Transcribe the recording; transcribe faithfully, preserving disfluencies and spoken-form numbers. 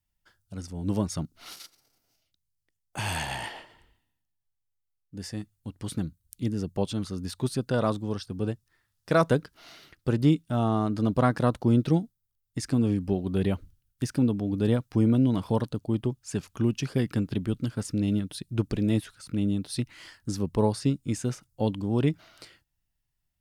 Развълнуван съм. Да се отпуснем и да започнем с дискусията. Разговорът ще бъде кратък. Преди а, да направя кратко интро, искам да ви благодаря. Искам да благодаря поименно на хората, които се включиха и контрибютнаха с мнението си, допринесоха с мнението си, с въпроси и с отговори.